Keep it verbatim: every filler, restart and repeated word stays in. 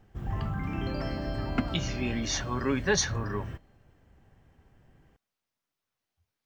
Itbir yeshurruy d ashurru.